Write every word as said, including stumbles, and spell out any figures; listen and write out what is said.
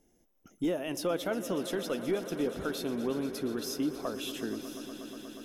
Yeah, and so I try to tell the church, like, you have to be a person willing to receive harsh truth.